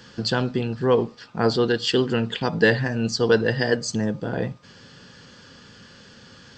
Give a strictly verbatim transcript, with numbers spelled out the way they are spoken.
jumping rope as other children clap their hands over their heads nearby.